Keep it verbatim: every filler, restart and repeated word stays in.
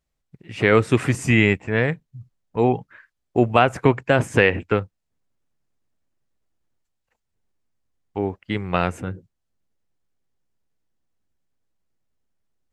Já é o suficiente, né? O, o básico que tá certo. Pô, que massa.